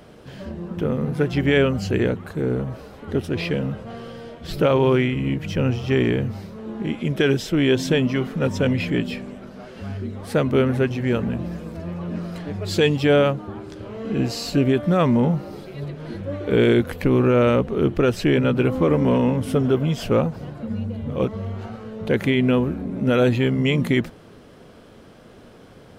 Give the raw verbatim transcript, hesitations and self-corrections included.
To zadziwiające, jak to, co się stało i wciąż dzieje, i interesuje sędziów na całym świecie. Sam byłem zadziwiony. Sędzia z Wietnamu, która pracuje nad reformą sądownictwa, od takiej no, na razie miękkiej